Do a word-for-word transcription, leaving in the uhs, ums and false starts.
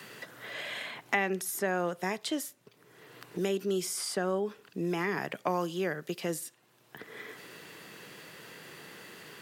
And so that just made me so mad all year because